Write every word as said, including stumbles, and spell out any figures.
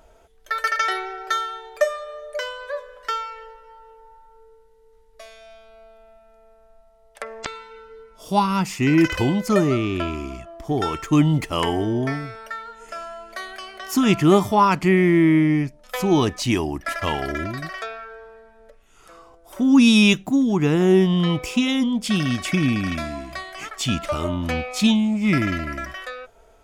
花时同醉破春愁，醉折花枝作酒愁。忽忆故人天际去，寄承今日